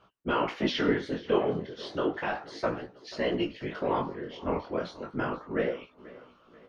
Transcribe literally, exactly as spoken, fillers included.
Mount Fisher is a domed, snow-capped summit standing three kilometers northwest of Mount Ray.